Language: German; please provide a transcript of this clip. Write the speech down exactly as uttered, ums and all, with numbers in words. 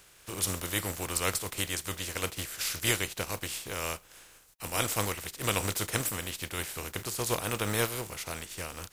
so eine Bewegung, wo du sagst, okay, die ist wirklich relativ schwierig, da habe ich äh, am Anfang oder vielleicht immer noch mit zu kämpfen, wenn ich die durchführe. Gibt es da so ein oder mehrere? Wahrscheinlich ja, ne?